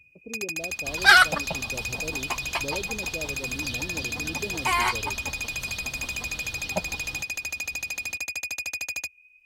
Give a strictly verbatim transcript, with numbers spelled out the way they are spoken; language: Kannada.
ರಾತ್ರಿಯೆಲ್ಲ ಕಾವಲು ಕಾಯುತ್ತಿದ್ದ ಭಟರು ಬೆಳಗಿನ ಜಾವದಲ್ಲಿ ಮೈಮರೆತು ನಿದ್ದೆ ಮಾಡುತ್ತಿದ್ದರು.